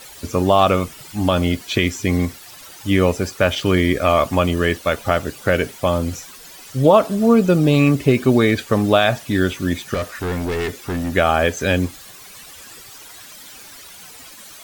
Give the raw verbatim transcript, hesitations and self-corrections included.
There's a lot of money chasing yields, especially uh, money raised by private credit funds. What were the main takeaways from last year's restructuring wave for you guys? And